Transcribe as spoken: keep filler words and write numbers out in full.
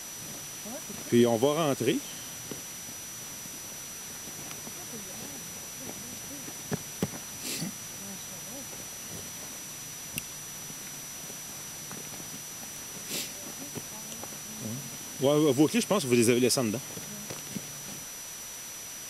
Puis on va rentrer. Ouais, vos clés, je pense que vous les avez laissées en dedans.